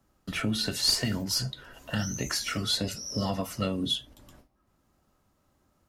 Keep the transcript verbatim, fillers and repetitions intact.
intrusive sills and extrusive lava flows.